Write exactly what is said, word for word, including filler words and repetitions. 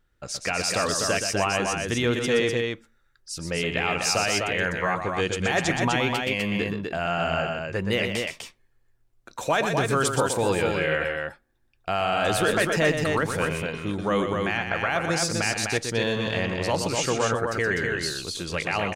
It's got to start with Sex, Lies, and Videotape. Some Made Out of Sight, Aaron Brockovich, Magic Mike, and uh, The Nick. Quite a diverse portfolio there. Uh, it's written by Ted Griffin, who wrote Ravenous and Matchstickmen, and was also the showrunner for Terriers, which is like Alan